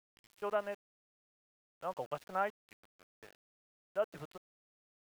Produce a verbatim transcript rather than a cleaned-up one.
一緒だね、なんかおかしくないって言って、だって普通